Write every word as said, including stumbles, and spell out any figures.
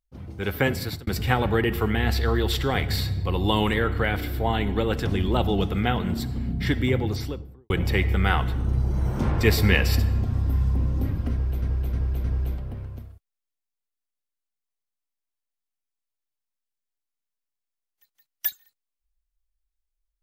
The defense system is calibrated for mass aerial strikes, but a lone aircraft flying relatively level with the mountains should be able to slip through and take them out. Dismissed.